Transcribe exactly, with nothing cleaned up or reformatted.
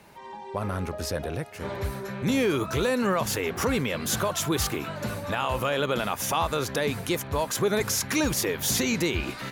one hundred percent electric. New Glenrossie Premium Scotch Whisky. Now available in a Father's Day gift box with an exclusive C D.